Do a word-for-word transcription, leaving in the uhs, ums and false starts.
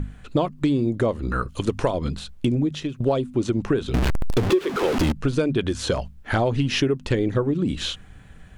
Not being governor of the province in which his wife was imprisoned, a difficulty presented itself how he should obtain her release.